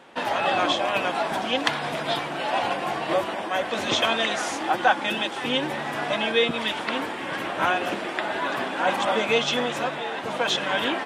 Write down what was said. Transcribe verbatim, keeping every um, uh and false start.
My position is attacking midfield, anywhere in the midfield, and I play against you myself professionally.